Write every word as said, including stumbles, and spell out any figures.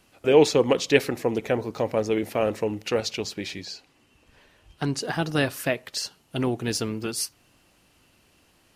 They're also much different from the chemical compounds that we've found from terrestrial species. And how do they affect an organism that's